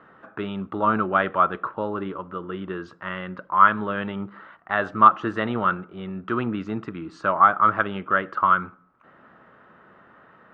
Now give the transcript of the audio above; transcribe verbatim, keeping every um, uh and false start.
been blown away by the quality of the leaders, and I'm learning as much as anyone in doing these interviews. So I, I'm having a great time